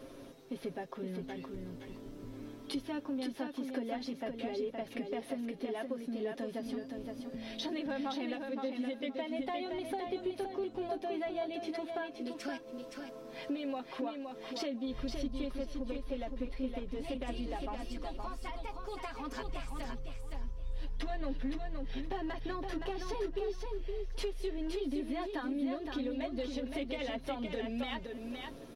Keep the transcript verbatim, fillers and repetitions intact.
Et c'est pas cool, c'est pas cool non plus. Tu sais à combien de sorties scolaires j'ai pas pu aller parce que personne n'était là pour signer l'autorisation. J'en ai vraiment rien à foutre de visiter le planétarium, mais ça aurait été plutôt cool qu'on m'autorise à y aller, tu trouves pas? Mais toi, mais toi. Mais moi quoi? Shelby, écoute, si tu essaies de trouver que c'est la plus triste des deux, c'est perdu d'avance. Tu comprends ça? Tête compte à rendre à personne. Toi non plus, toi non plus. Pas maintenant, en tout cas, Shelby. Tu es sur une île déserte à un million de kilomètres de je ne sais quelle attente de merde.